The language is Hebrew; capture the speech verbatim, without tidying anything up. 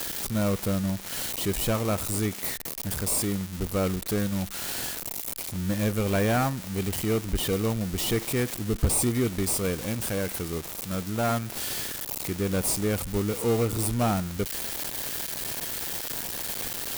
שכנע אותנו שאפשר להחזיק נכסים בבעלותנו מעבר לים ולחיות בשלום ובשקט ובפסיביות בישראל. אין חיה כזאת. נדל"ן, כדי להצליח בו לאורך זמן,